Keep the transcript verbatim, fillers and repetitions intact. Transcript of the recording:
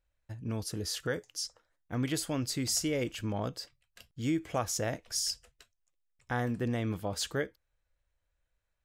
Nautilus script, and we just want to chmod u plus x and the name of our script.